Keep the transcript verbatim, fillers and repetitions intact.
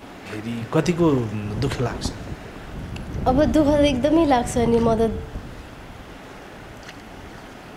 फेरि कतिको दुःख लाग्छ? अब दुःख एकदमै लाग्छ नि। म त